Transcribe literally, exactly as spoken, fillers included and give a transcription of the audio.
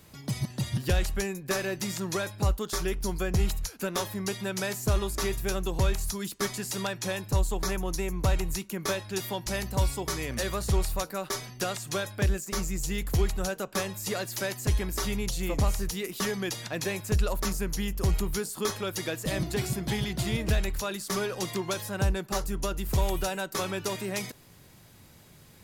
Ja, ich bin der, der diesen Rap-Part totschlägt und wenn nicht, dann auf ihn mit nem Messer losgeht. Während du heulst, tu ich Bitches in mein Penthouse hochnehmen und nebenbei den Sieg im Battle vom Penthouse hochnehmen. Ey, was los, Fucker? Das Rap-Battle ist ein easy Sieg, wo ich nur härter Panty als Fatsack im Skinny Jeans. Verpasse dir hiermit ein Denkzettel auf diesem Beat und du wirst rückläufig als M. Jackson Billie Jean. Deine Qualis Müll und du rappst an einem Party über die Frau deiner Träume, doch die hängt